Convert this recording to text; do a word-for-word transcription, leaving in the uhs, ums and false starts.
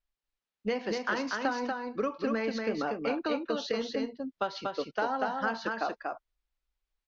Neffens Einstein brûkte minske mar enkele prosenten fan syn totale harsekap.